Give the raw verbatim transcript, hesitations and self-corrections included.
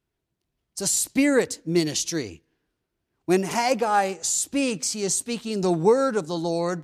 It's a spirit ministry. When Haggai speaks, he is speaking the word of the Lord